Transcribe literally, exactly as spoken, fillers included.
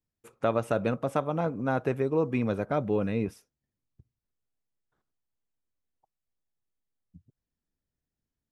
tava sabendo, passava na, na T V Globinho, mas acabou, não é isso?